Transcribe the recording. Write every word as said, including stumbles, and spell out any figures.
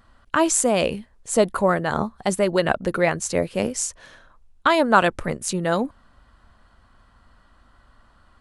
"I say," said Coronel as they went up the grand staircase, "I am not a prince, you know."